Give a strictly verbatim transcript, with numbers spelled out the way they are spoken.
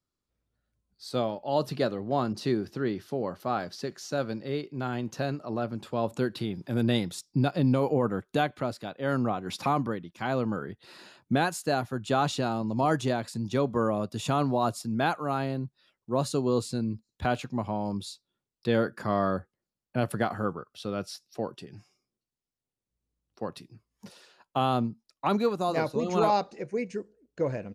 So all together, one, two, three, four, five, six, seven, eight, nine, ten, eleven, twelve, thirteen. And the names in no order: Dak Prescott, Aaron Rodgers, Tom Brady, Kyler Murray, Matt Stafford, Josh Allen, Lamar Jackson, Joe Burrow, Deshaun Watson, Matt Ryan, Russell Wilson, Patrick Mahomes, Derek Carr, and I forgot Herbert. So that's fourteen. fourteen. Um, I'm good with all now, those. If we dropped, I... if we dro- go ahead. I'm